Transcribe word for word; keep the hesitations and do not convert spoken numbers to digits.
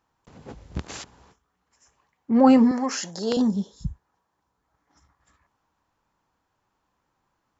Мой муж гений.